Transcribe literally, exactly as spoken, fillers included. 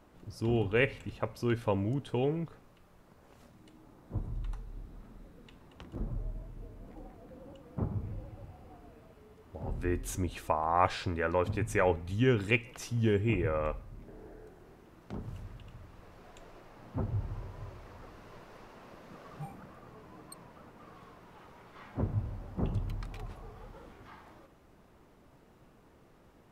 so recht. Ich habe so die Vermutung. Oh, willst mich verarschen? Der läuft jetzt ja auch direkt hierher.